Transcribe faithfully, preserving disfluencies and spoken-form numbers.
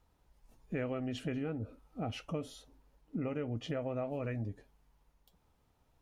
Hego hemisferioan askoz lore gutxiago dago oraindik.